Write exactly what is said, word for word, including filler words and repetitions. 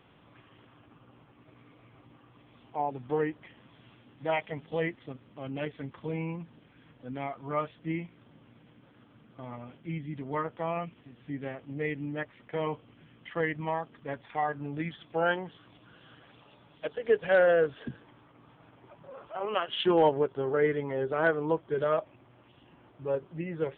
All the brake vacuum plates are, are nice and clean. They're not rusty. Uh, easy to work on. You see that Made in Mexico trademark. That's hardened leaf springs. I think it has, I'm not sure what the rating is. I haven't looked it up, but these are